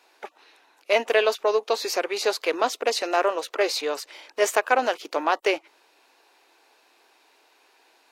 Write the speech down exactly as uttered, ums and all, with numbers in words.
Entre los productos y servicios que más presionaron los precios, destacaron el jitomate,